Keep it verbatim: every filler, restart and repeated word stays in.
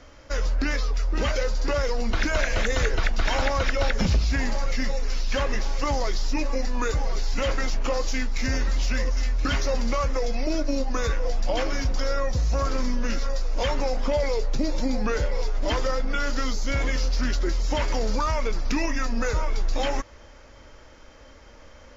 Bitch, put that bag on that head. All y'all this cheap key. Got me feel like Superman. That bitch called Chief Keef G. Bitch, I'm not no moo-boo man. All these damn front of me, I'm gon' call a poo-poo man. I got niggas in these streets, they fuck around and do your man. All